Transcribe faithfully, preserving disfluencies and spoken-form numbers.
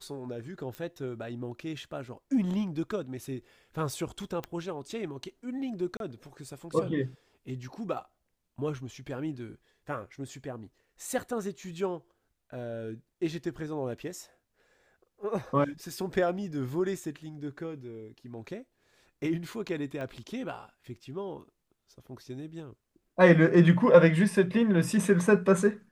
on a vu qu'en fait, euh, bah, il manquait, je sais pas, genre une ligne de code, mais c'est, enfin, sur tout un projet entier, il manquait une ligne de code pour que ça fonctionne. Okay. Et du coup, bah, moi, je me suis permis de, enfin, je me suis permis. Certains étudiants, euh, et j'étais présent dans la pièce, ouais. se sont permis de voler cette ligne de code euh, qui manquait. Et une fois qu'elle était appliquée, bah, effectivement, ça fonctionnait bien. Ah, et, le, et du coup, avec juste cette ligne, le six et le sept passaient ?